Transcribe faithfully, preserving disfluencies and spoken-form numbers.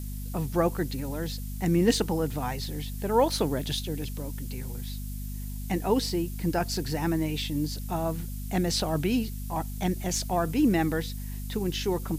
of broker-dealers and municipal advisors that are also registered as broker-dealers. And O C conducts examinations of M S R B, M S R B members to ensure compliance